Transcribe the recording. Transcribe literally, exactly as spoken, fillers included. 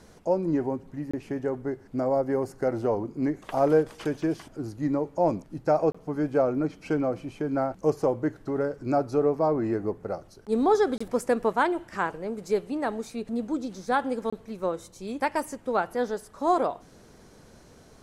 On niewątpliwie siedziałby na ławie oskarżonych, ale przecież zginął on. I ta odpowiedzialność przenosi się na osoby, które nadzorowały jego pracę. Nie może być w postępowaniu karnym, gdzie wina musi nie budzić żadnych wątpliwości, taka sytuacja, że skoro